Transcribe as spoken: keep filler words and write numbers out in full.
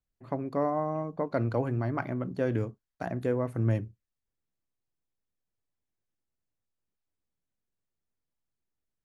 không có có cần cấu hình máy mạnh em vẫn chơi được, tại em chơi qua phần mềm.